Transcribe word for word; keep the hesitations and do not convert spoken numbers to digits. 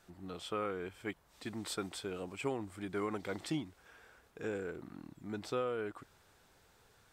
Og så fik de den sendt til reparation, fordi det var under garantien. Øh, men så øh, kunne